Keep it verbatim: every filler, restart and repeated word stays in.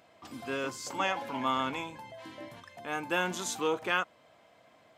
this lamp for money, and then just look at